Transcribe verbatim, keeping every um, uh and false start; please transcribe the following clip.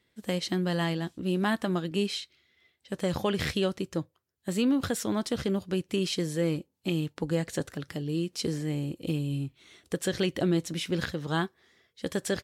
אתה ישן בלילה, ועם מה אתה מרגיש שאתה יכול לחיות איתו. אז אם הם חסרונות של חינוך ביתי, שזה אה, פוגע קצת כלכלית, שזה, אה, אתה צריך להתאמץ בשביל חברה, שאתה צריך